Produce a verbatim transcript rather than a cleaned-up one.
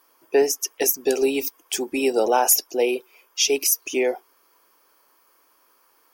This is believed to be the last play Shakespeare